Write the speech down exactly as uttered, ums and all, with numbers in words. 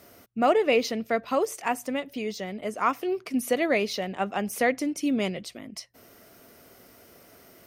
Motivation for post-estimate fusion is often consideration of uncertainty management.